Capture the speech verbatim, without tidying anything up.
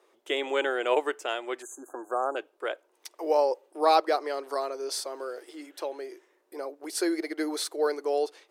game winner in overtime. What'd you see from Vrana, Brett? Well, Rob got me on Vrana this summer. He told me, you know, we say we can do with scoring the goals.